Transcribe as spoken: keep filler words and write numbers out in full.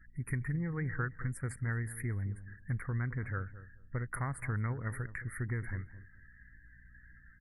He continually hurt Princess Mary's feelings and tormented her, but it cost her no effort to forgive him.